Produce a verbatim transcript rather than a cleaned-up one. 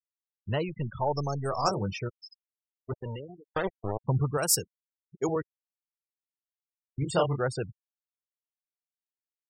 Now you can call them on your auto insurance with the name of the price from Progressive. It works. You tell Progressive